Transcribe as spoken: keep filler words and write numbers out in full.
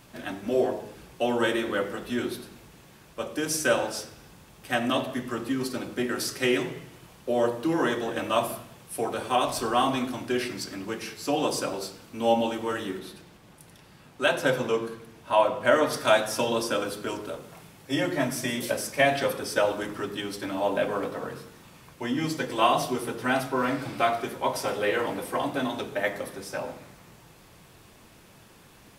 and, and more already were produced. But these cells cannot be produced on a bigger scale or durable enough for the hard surrounding conditions in which solar cells normally were used. Let's have a look how a perovskite solar cell is built up. Here you can see a sketch of the cell we produced in our laboratories. We used a glass with a transparent conductive oxide layer on the front and on the back of the cell.